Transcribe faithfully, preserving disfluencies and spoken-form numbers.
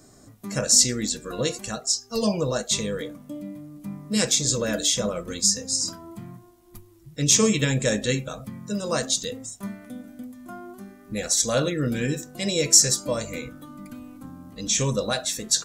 Cut a series of relief cuts along the latch area. Now chisel out a shallow recess. Ensure you don't go deeper than the latch depth. Now slowly remove any excess by hand. Ensure the latch fits